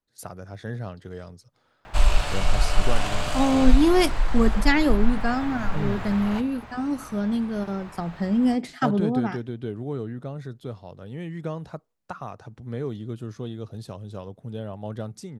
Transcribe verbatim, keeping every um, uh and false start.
洒在他身上这个样子，让他习惯这种感觉。哦，因为我家有浴缸嘛，我嗯。感觉浴缸和那个澡盆应该差哦，对对对不多吧。对对，如果有浴缸是最好的，因为浴缸它大，它不没有一个就是说一个很小很小的空间让猫这样进